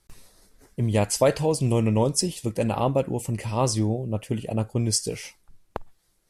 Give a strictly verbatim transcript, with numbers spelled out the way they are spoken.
Im Jahr zweitausendneunundneunzig wirkt eine Armbanduhr von Casio natürlich anachronistisch.